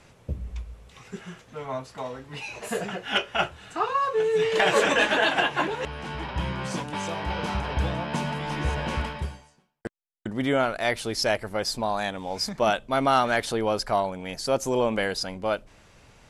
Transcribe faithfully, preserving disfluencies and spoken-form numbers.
My mom's calling me. Tommy! We do not actually sacrifice small animals, but my mom actually was calling me, so that's a little embarrassing, but